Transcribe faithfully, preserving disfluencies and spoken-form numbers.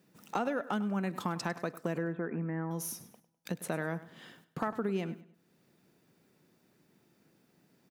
other unwanted contact like letters or emails, et cetera. Property and